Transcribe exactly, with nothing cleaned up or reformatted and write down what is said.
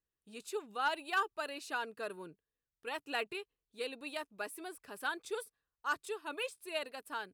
یہ چھ واریاہ پریشان کرٕوُن! پرٛیتھ لٹہ ییٚلہ بہٕ یتھ بسہ منٛز کھسان چھُس اتھ چھُ ہمیشہٕ ژیر گژھان۔